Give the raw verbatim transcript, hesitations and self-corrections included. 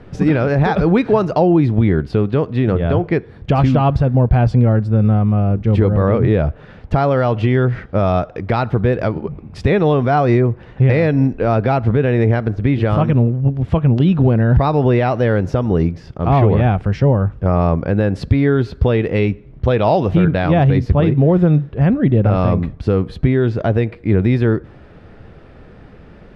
So, you know, it ha- week one's always weird. So don't you know? Yeah. Don't get Josh too... Dobbs had more passing yards than um, uh, Joe, Joe Burrow. Burrow yeah. Tyler Algier, uh, God forbid, uh, standalone value, yeah. and uh, God forbid anything happens to Bijan. Fucking, fucking league winner. Probably out there in some leagues, I'm oh, sure. Oh, yeah, for sure. Um, and then Spears played a played all the third he, downs, yeah, basically. Yeah, he played more than Henry did, I um, think. So Spears, I think, you know, these are...